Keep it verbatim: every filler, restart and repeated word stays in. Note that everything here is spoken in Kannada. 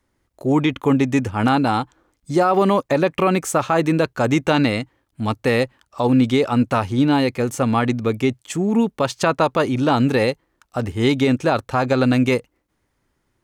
ಕೂಡಿಟ್ಕೊಂಡಿದ್ದಿದ್ ಹಣನ ಯಾವನೋ ಎಲೆಕ್ಟ್ರಾನಿಕ್ ಸಹಾಯ್ದಿಂದ ಕದೀತಾನೆ ಮತ್ತೆ ಅವ್ನಿಗೆ ಅಂಥ ಹೀನಾಯ ಕೆಲ್ಸ ಮಾಡಿದ್ ಬಗ್ಗೆ ಚೂರೂ ಪಶ್ಚಾತ್ತಾಪ ಇಲ್ಲ ಅಂದ್ರೆ ಅದ್ಹೇಗೇಂತ್ಲೇ ಅರ್ಥಾಗಲ್ಲ ನಂಗೆ.